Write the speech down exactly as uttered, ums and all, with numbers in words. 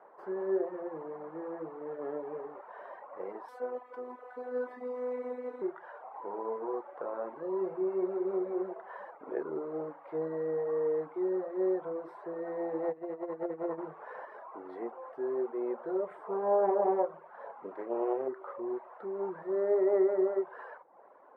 ऐसा तो कभी होता नहीं मिलके गैरों से, जितनी दफा देखूं तुम्हें